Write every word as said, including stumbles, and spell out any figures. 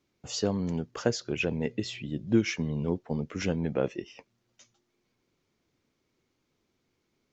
affirme ne presque jamais essuyer deux cheminots pour ne plus jamais baver.